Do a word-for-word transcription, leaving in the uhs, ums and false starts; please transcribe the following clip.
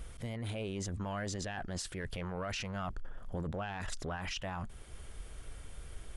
Thin haze of Mars's atmosphere came rushing up, while the blast lashed out.